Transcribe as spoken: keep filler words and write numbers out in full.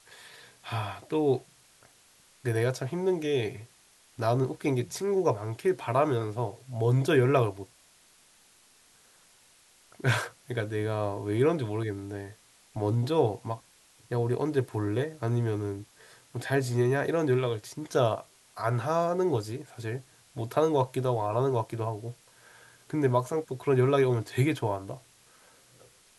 아, 또 근데 내가 참 힘든 게 나는 웃긴 게 친구가 많길 바라면서 먼저 연락을 못. 그러니까 내가 왜 이런지 모르겠는데 먼저 막 야 우리 언제 볼래? 아니면은 뭐잘 지내냐? 이런 연락을 진짜 안 하는 거지 사실. 못 하는 것 같기도 하고 안 하는 것 같기도 하고. 근데 막상 또 그런 연락이 오면 되게 좋아한다.